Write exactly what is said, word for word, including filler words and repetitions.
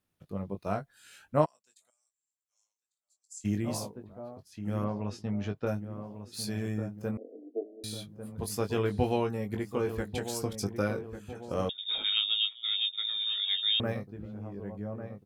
nebo tak. No series, jo, vlastně můžete si ten v podstatě libovolně, kdykoliv, jak často chcete. Regiony,